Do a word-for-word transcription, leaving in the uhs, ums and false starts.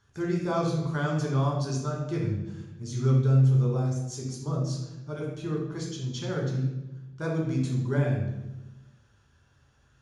Thirty thousand crowns in alms is not given, as you have done for the last six months, out of pure Christian charity. That would be too grand.